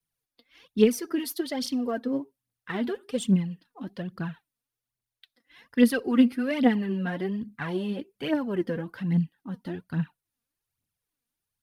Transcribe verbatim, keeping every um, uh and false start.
예수 그리스도 자신과도 알도록 해 주면 어떨까? 그래서 우리 교회라는 말은 아예 떼어 버리도록 하면 어떨까?